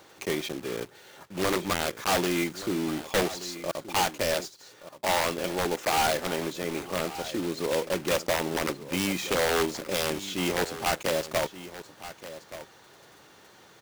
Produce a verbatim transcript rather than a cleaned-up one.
education did. One of my colleagues who hosts a podcast on Enrollify, her name is Jamie Hunt. She was a, a guest on one of these shows, and she hosts a podcast called